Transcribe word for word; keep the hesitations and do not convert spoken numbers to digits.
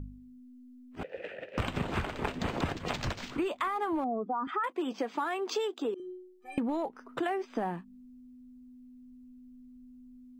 The animals are happy to find Cheeky. They walk closer.